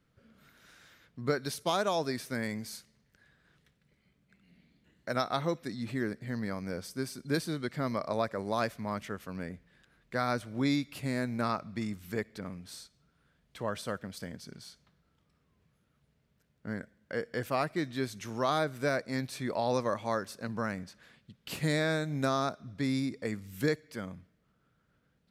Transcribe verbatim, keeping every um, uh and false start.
But despite all these things, and I, I hope that you hear, hear me on this, this, this has become a, a, like a life mantra for me. Guys, we cannot be victims to our circumstances. I mean, if I could just drive that into all of our hearts and brains, you cannot be a victim